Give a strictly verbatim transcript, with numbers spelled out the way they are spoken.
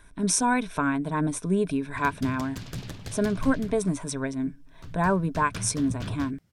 I'm sorry to find that I must leave you for half an hour. Some important business has arisen, but I will be back as soon as I can.